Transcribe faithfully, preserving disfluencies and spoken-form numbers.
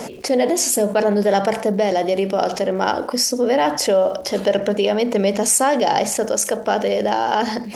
Cioè, noi adesso stiamo parlando della parte bella di Harry Potter, ma questo poveraccio, cioè, per praticamente metà saga è stato a scappate da,